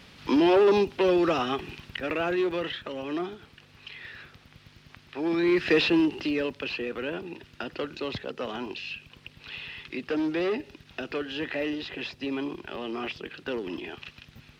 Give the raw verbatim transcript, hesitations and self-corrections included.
Malam plourà que Ràdio Barcelona pugui fer sentir el pessebre a tots els catalans i també a tots aquells que estimen a la nostra Catalunya.